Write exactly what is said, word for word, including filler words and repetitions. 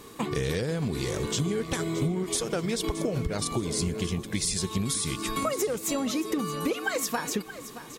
É, mulher, o dinheiro tá curto, só dá mesmo pra comprar as coisinhas que a gente precisa aqui no sítio. Pois eu sei um jeito bem mais fácil.